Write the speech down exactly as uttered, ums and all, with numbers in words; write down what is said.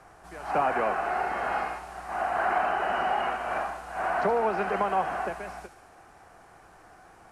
Stadion. Tore sind immer noch der beste.